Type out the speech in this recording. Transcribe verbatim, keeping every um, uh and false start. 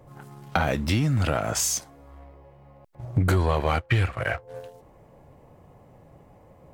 Один раз. Глава первая.